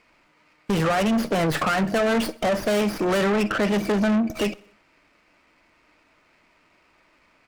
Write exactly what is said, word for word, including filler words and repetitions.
His writing spans crime thrillers, essays, literary criticism, fiction,